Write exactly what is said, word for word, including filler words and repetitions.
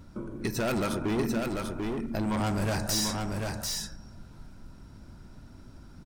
يتعلق ب يتعلق بالمعاملات المعاملات